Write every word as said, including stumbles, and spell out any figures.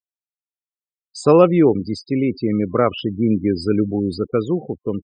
Соловьем, десятилетиями бравший деньги за любую заказуху, в том